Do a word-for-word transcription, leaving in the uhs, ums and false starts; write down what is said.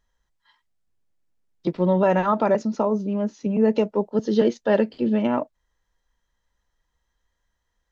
Tipo, no verão aparece um solzinho assim, e daqui a pouco você já espera que venha